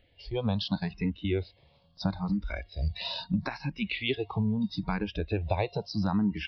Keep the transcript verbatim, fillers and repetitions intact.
für Menschenrechte in Kiew zweitausenddreizehn. Und das hat die queere Community beider Städte weiter zusammengeschweißt.